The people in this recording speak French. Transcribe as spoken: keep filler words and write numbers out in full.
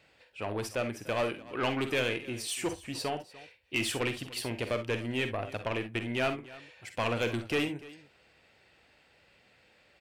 genre West Ham, et cetera. L'Angleterre est, est surpuissante, et sur l'équipe qui sont capables d'aligner, bah, t'as parlé de Bellingham, je parlerai de Kane.